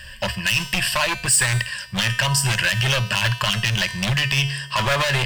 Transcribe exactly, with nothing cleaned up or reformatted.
of ninety-five percent when it comes to the regular bad content like nudity. However, they